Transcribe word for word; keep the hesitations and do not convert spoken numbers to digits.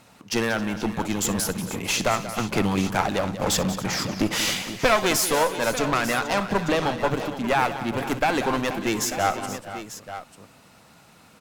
generalmente un pochino sono stati in crescita, anche noi in Italia un po' siamo cresciuti, però questo nella Germania è un problema un po' per tutti gli altri, perché dall'economia tedesca